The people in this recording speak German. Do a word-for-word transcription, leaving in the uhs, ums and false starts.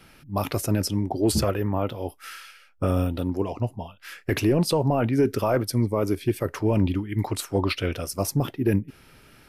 macht das dann jetzt in einem Großteil eben halt auch äh, dann wohl auch nochmal. Erklär uns doch mal diese drei beziehungsweise vier Faktoren, die du eben kurz vorgestellt hast. Was macht ihr denn